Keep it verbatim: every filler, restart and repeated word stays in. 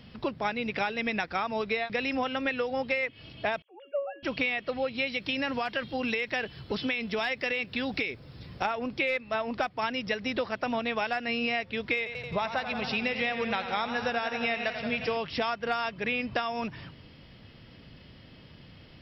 बिल्कुल पानी निकालने में नाकाम हो गया। गली मोहल्लों में लोगों के चुके हैं तो वो ये यकीनन वाटर पूल लेकर उसमें एंजॉय करें, क्योंकि उनके उनका पानी जल्दी तो खत्म होने वाला नहीं है, क्योंकि वासा की मशीनें जो हैं वो नाकाम नजर आ रही हैं। लक्ष्मी चौक, शादरा, ग्रीन टाउन,